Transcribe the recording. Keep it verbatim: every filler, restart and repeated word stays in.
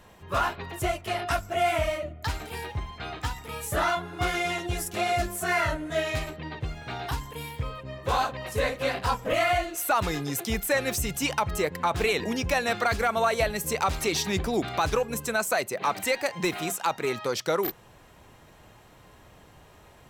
В аптеке Апрель. Самые низкие цены. В аптеке Апрель. Самые низкие цены в сети аптек Апрель. Уникальная программа лояльности «Аптечный клуб». Подробности на сайте аптека дефис апрель точка ру.